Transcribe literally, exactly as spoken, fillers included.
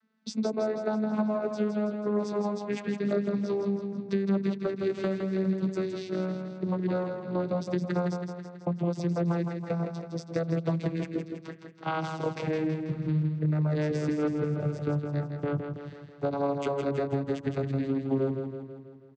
Sind dabei keine Hammer, oder sowas wie Spiegelei und so, den hab ich bei dir verliehen, tatsächlich äh, immer wieder Leute aus dem Kreis. Und du hast ihn bei Mike gehabt, das der hat Donkey gespielt. Ach, okay, in der Meier ist sie, alles klar, ja, ja. Dann aber auch George hat ja gespielt, hat die Bruder.